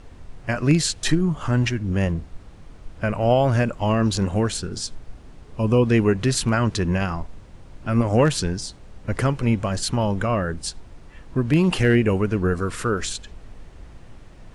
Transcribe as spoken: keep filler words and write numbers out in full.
at least two hundred men, and all had arms and horses, although they were dismounted now, and the horses, accompanied by small guards, were being carried over the river first.